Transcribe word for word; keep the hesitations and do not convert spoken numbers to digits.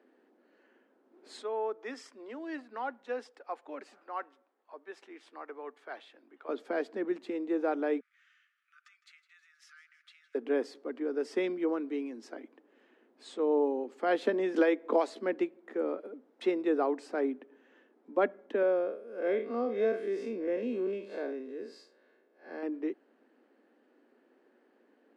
So this new is not just, of course, it's not, obviously it's not about fashion, because fashionable changes are like nothing changes inside, you change the dress, but you are the same human being inside. So fashion is like cosmetic uh, changes outside. But uh, right now we are facing very unique challenges, and